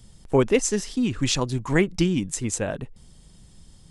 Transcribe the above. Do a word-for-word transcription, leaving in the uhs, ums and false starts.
For this is he who shall do great deeds, he said.